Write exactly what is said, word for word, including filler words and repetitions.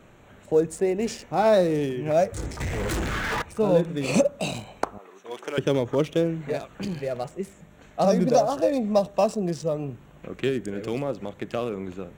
vollzählig. Hi! Hi! So. So, könnt ihr euch ja mal vorstellen. Ja, wer was ist? Ach, ich bin der Achim, ich mach Bass und Gesang. Okay, ich bin der Thomas, mach Gitarre und Gesang.